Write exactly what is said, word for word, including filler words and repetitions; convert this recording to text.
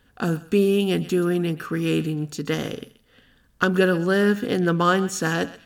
of being and doing and creating today. I'm going to live in the mindset